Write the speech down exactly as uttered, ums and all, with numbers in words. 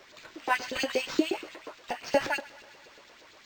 बाटला देखिए, अच्छा था।